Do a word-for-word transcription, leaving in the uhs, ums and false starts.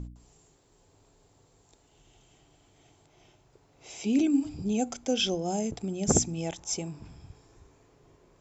фильм некто желает мне смерти